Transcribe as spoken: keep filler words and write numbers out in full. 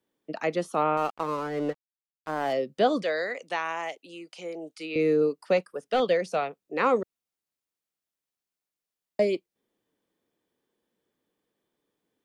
I just saw on uh, Builder that you can do quick with Builder. So now I'm